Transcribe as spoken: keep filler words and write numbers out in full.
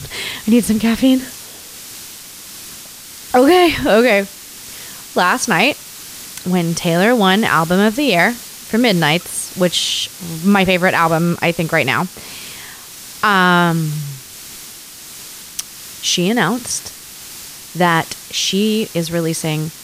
I need some caffeine. Okay, okay. Last night, when Taylor won Album of the Year for Midnights, which my favorite album, I think, right now, um, she announced that she is releasing